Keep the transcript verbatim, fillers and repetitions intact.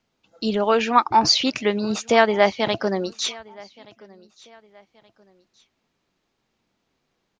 Il rejoint ensuite le ministère des Affaires économiques.